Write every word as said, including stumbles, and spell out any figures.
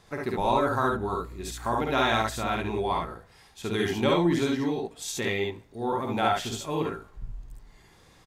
of all their hard work is carbon dioxide in water, so there's no residual stain or obnoxious odor.